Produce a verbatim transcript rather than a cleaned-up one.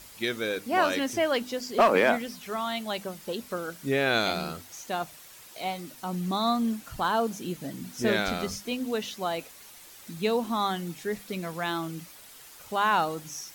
give it. Yeah, like... I was gonna say like just oh, yeah. you're just drawing like a vapor. Yeah. And stuff, and among clouds even. So yeah. to distinguish like Johann drifting around clouds